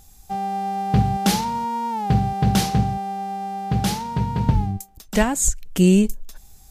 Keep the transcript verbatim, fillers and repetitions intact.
Das G